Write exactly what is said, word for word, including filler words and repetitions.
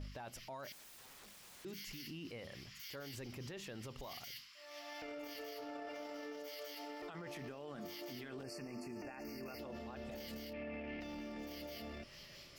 That's R U T E N. Terms and conditions apply. I'm Richard Dolan, and you're listening to That U F O Podcast.